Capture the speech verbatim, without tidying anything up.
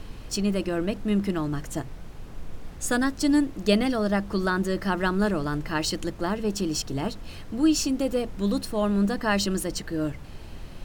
Çin'i de görmek mümkün olmakta. Sanatçının genel olarak kullandığı kavramlar olan karşıtlıklar ve çelişkiler bu işinde de bulut formunda karşımıza çıkıyor.